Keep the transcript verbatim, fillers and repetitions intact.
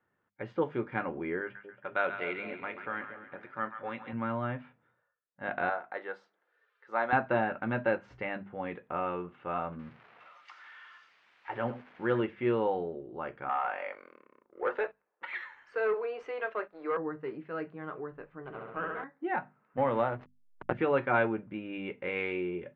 I still feel kind of weird about dating at my current at the current point in my life. Uh, uh, I just because I'm at that I'm at that standpoint of um, I don't really feel like I'm worth it. So when you say you don't feel like you're worth it, you feel like you're not worth it for another partner? Yeah, more or less. I feel like I would be a